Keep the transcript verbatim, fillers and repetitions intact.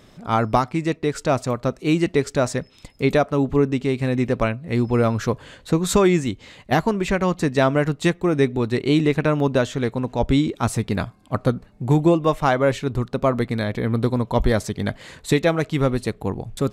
আর বাকি যে টেক্সটটা আছে অর্থাৎ এই যে টেক্সটটা আছে এইটা আপনার উপরের দিকে এখানে দিতে পারেন, এই উপরের অংশ। So so easy. এখন বিষয়টা হচ্ছে যে আমরা একটু চেক করে দেখব যে এই লেখাটার মধ্যে আসলে কোনো কপি আছে কিনা, অর্থাৎ গুগল বা ফাইবার আসলে ধরতে পারবে কিনা এর মধ্যে কোনো কপি আছে কিনা। সো এটা আমরা কীভাবে চেক করব? সো